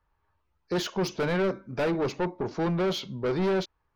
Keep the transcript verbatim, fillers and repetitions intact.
És costanera d'aigües poc profundes, badies.